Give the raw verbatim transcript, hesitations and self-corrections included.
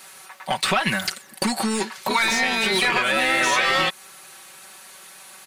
Antoine ? Coucou. Coucou. Ouais, ouais, ouais.